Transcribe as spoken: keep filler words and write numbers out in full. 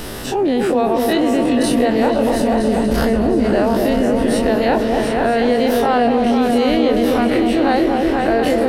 Il faut avoir fait des études supérieures, c'est des études très longues, mais d'avoir fait des études supérieures. Euh, il y a des freins à la mobilité, il y a des freins culturels. Euh,